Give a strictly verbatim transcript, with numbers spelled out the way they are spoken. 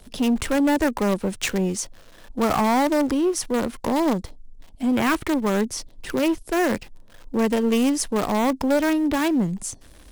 came to another grove of trees, where all the leaves were of gold, and afterwards to a third, where the leaves were all glittering diamonds.